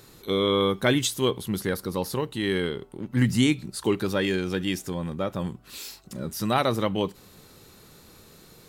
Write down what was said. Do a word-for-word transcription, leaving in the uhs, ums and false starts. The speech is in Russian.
э, количество, в смысле, я сказал сроки, людей, сколько за, задействовано, да, там, цена разработки.